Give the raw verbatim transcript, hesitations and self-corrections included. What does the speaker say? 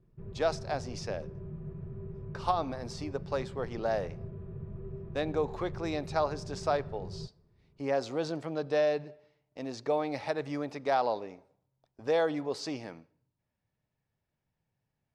just as he said. Come and see the place where he lay. Then go quickly and tell his disciples, he has risen from the dead and is going ahead of you into Galilee. There you will see him.